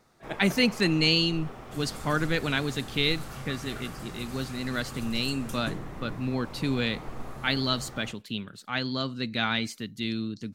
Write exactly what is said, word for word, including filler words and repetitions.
I think the name was part of it when I was a kid because it, it, it was an interesting name, but but more to it, I love special teamers. I love the guys that do the